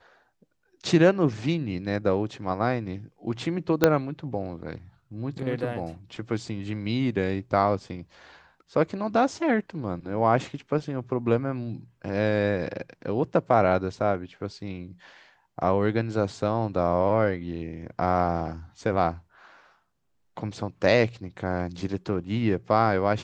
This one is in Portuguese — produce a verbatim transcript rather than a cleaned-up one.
Tirando o Vini, né, da última line, o time todo era muito bom, velho. Muito, muito Verdade. bom. Tipo assim, de mira e tal, assim. Só que não dá certo, mano. Eu acho que, tipo assim, o problema é, mu- é, é outra parada, sabe? Tipo assim, a organização da org, a, sei lá, comissão técnica, diretoria, pá, eu acho